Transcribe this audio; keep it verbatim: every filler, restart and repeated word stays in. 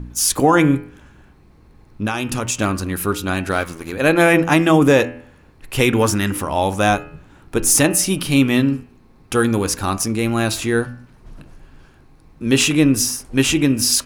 scoring nine touchdowns on your first nine drives of the game. And I, I know that Cade wasn't in for all of that, but since he came in during the Wisconsin game last year, Michigan's Michigan's